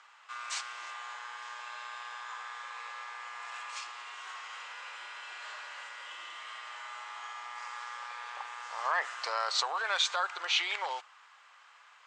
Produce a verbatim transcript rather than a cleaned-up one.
All right, uh, so we're going to start the machine. We'll